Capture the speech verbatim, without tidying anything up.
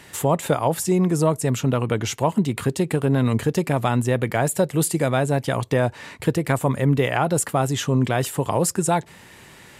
Sofort für Aufsehen gesorgt. Sie haben schon darüber gesprochen. Die Kritikerinnen und Kritiker waren sehr begeistert. Lustigerweise hat ja auch der Kritiker vom M D R das quasi schon gleich vorausgesagt.